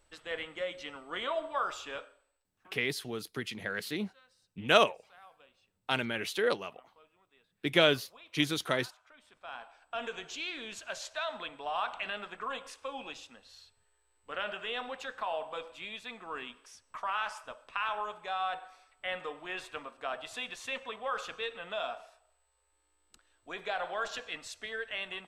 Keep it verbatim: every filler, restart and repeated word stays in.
that engage in real worship. Case was preaching heresy? No, on a magisterial level, because Jesus Christ crucified. Unto the Jews a stumbling block, and unto the Greeks foolishness. But unto them which are called, both Jews and Greeks, Christ the power of God and the wisdom of God. You see, to simply worship isn't enough. We've got to worship in spirit and in